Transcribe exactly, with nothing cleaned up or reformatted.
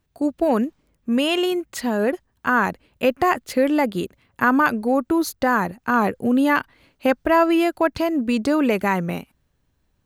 Coupon, ᱢᱮᱞᱼᱤᱱ ᱪᱷᱟᱹᱲ ᱟᱨ ᱮᱴᱟᱜ ᱪᱷᱟᱹᱲ ᱞᱟᱹᱜᱤᱫ ᱟᱢᱟᱜ ᱜᱚᱼᱴᱩ ᱥᱴᱟᱨ ᱟᱨ ᱩᱱᱤᱭᱟᱜ ᱦᱮᱯᱨᱟᱣᱤᱭᱟᱹ ᱠᱚ ᱴᱷᱮᱱ ᱵᱤᱰᱟᱹᱣ ᱞᱮᱜᱟᱭ ᱢᱮ ᱾